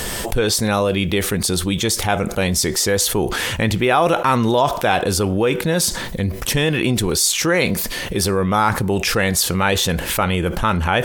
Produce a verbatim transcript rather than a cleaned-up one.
personality differences. We just haven't been successful. And to be able to unlock that as a weakness and turn it into a strength is a remarkable transformation. Funny the pun, hey?